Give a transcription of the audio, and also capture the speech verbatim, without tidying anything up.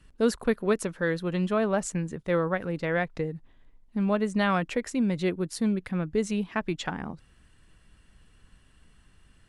Those quick wits of hers would enjoy lessons if they were rightly directed, and what is now a tricksy midget would soon become a busy, happy child.